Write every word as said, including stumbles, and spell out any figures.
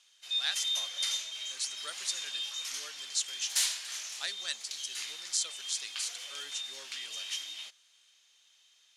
Last autumn, as the representative of your administration, I went into the women's suffrage states to urge your re-election.